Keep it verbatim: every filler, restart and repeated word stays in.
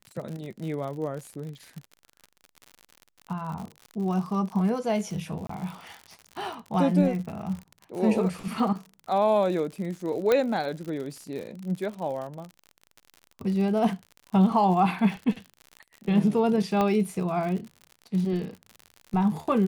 你你玩不玩 Switch 啊？我和朋友在一起的时候玩玩那个分手厨房。哦，有听说，我也买了这个游戏，你觉得好玩吗？我觉得很好玩，人多的时候一起玩就是蛮混